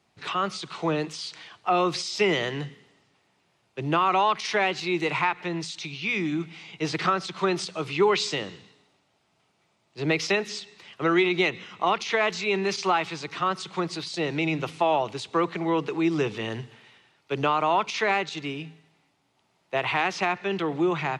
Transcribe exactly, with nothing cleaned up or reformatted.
consequence of sin, but not all tragedy that happens to you is a consequence of your sin. Does it make sense? I'm gonna read it again. All tragedy in this life is a consequence of sin, meaning the fall, this broken world that we live in, but not all tragedy that has happened or will happen